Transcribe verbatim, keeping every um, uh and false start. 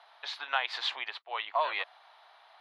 This is the nicest, sweetest boy you can Oh, ever. yeah.